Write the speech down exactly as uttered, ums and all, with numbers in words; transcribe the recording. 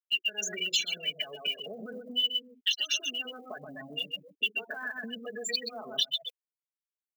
и по разгоряченной толпе оборотней, что шумело под нами и пока не подозревала, что